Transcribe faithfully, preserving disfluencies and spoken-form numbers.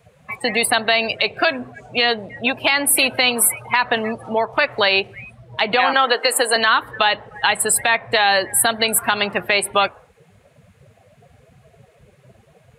to do something, it could, you know, you can see things happen more quickly. I don't yeah. know that this is enough, but I suspect uh, something's coming to Facebook.